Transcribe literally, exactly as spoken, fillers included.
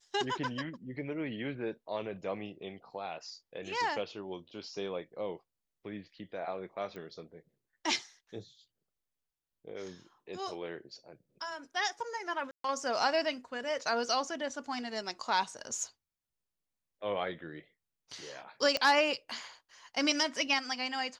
You can you you can literally use it on a dummy in class, and your Yeah. professor will just say like, "Oh, please keep that out of the classroom" or something. It's it was, it's Well, hilarious. I, um, that's something that I was also, other than Quidditch, I was also disappointed in the classes. oh, I agree. Yeah. Like I, I mean, that's again, like I know I